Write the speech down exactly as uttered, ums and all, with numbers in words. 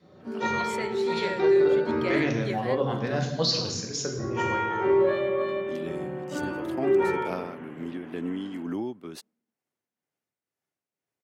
Il s'agit de Judicaël Guérel. مصر بس لسه بدري شويه. Il est dix-neuf heures trente, c'est pas le milieu de la nuit ou l'aube.